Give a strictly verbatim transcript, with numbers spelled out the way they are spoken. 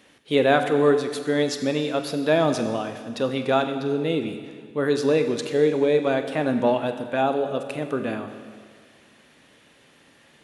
He had afterwards experienced many ups and downs in life until he got into the Navy, where his leg was carried away by a cannonball at the Battle of Camperdown.